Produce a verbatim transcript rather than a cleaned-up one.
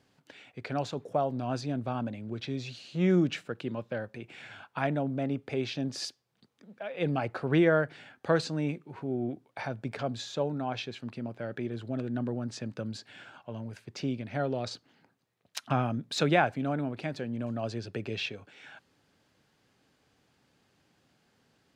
It can also quell nausea and vomiting, which is huge for chemotherapy. I know many patients in my career, personally, who have become so nauseous from chemotherapy. It is one of the number one symptoms, along with fatigue and hair loss. Um, so yeah, if you know anyone with cancer and you know nausea is a big issue,